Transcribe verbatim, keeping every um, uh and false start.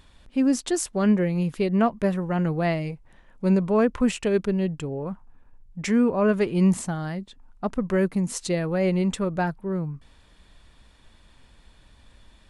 He was just wondering if he had not better run away, when the boy pushed open a door, drew Oliver inside, up a broken stairway and into a back room.